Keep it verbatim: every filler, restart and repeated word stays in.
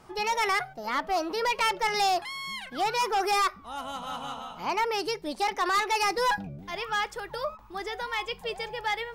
चलेगा ना? तो यहाँ पे हिंदी में टाइप कर ले। ये देख हो गया है ना मैजिक फीचर, कमाल का जादू। अरे वाह छोटू, मुझे तो मैजिक फीचर के बारे में